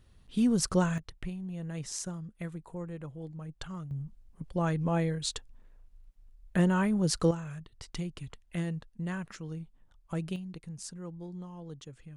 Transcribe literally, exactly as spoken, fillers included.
"He was glad to pay me a nice sum every quarter to hold my tongue," replied Myers, "and I was glad to take it, and, naturally, I gained a considerable knowledge of him.